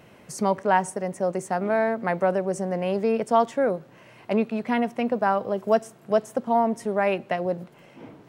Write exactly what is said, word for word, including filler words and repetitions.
Smoke lasted until December. My brother was in the Navy. It's all true. And you, you kind of think about, like, what's, what's the poem to write that would